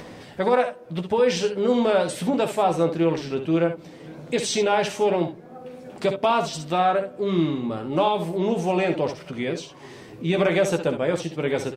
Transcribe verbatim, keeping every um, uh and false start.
Agora, depois, numa segunda fase da anterior legislatura, estes sinais foram capazes de dar uma novo, um novo alento aos portugueses e a Bragança também, ao Distrito de Bragança